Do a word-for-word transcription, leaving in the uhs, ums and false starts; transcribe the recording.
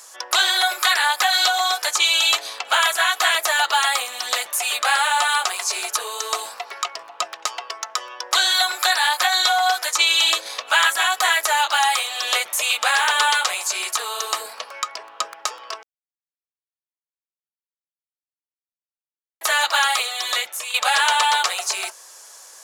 Kullum kana kan lokaci, ba za ka taɓa yin latti ba mai ceto. Kullum kana kan lokaci, ba za ka taɓa yin latti ba mai ceto. Taɓa yin latti ba mai ceto.